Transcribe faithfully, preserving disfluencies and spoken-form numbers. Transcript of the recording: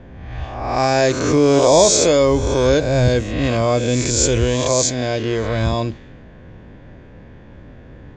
I could also put, uh, you know, I've been considering tossing the idea around